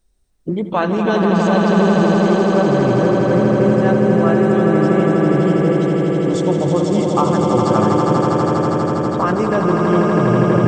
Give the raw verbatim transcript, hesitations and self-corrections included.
क्योंकि पानी का जो हिसाब से लोग दुरुपयोग कर रहे हैं वो कहीं ना कहीं जाकर हमारी जो निजी जिंदगी है उसको बहुत ही आहत पहुंचा रहे हैं। पानी का दुरुपयोग तो नहीं करना